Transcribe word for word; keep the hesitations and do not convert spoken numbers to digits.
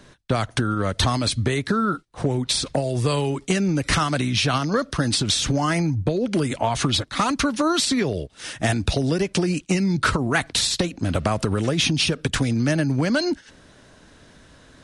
Doctor Uh, Thomas Baker quotes, although in the comedy genre, Prince of Swine boldly offers a controversial and politically incorrect statement about the relationship between men and women,